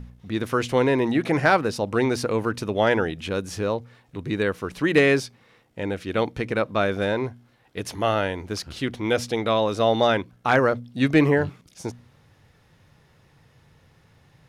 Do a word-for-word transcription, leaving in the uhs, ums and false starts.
Be the first one in, and you can have this. I'll bring this over to the winery, Judd's Hill. It'll be there for three days, and if you don't pick it up by then, it's mine. This cute nesting doll is all mine. Ira, you've been here since